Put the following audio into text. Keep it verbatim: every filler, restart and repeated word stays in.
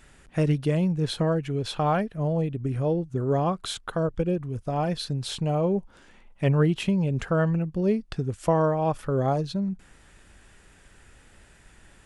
Had he gained this arduous height only to behold the rocks carpeted with ice and snow, and reaching interminably to the far-off horizon?